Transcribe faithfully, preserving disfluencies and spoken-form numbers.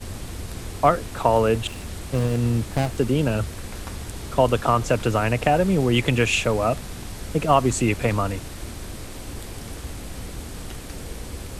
art college in Pasadena called the Concept Design Academy, where you can just show up. Like, obviously you pay money.